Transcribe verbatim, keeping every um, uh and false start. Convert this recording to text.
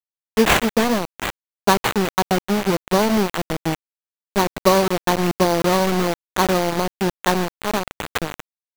رسیدن است وقتی ابدی ما می‌آییم و از بار غم باران و غرامت غم‌تر است